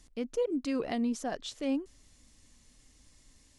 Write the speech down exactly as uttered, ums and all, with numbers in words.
It didn't do any such thing.